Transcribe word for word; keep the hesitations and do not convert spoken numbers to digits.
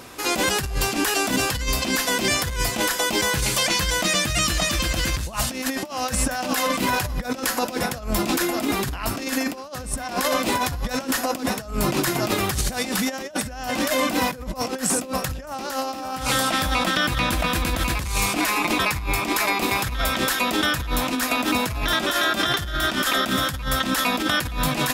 عطيني بوسة قالت ما بقدر عطيني بوسة قالت ما بقدر خايف يا يزال يرفع ريس المكان